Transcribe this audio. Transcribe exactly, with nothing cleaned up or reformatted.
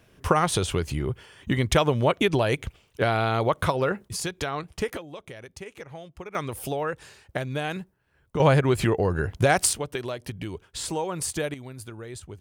process with you. You can tell them what you'd like, uh, what color. You sit down, take a look at it, take it home, put it on the floor, and then go ahead with your order. That's what they like to do. Slow and steady wins the race with